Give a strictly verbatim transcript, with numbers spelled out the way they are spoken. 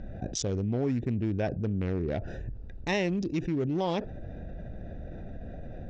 So the more you can do that, the merrier. And if you would like,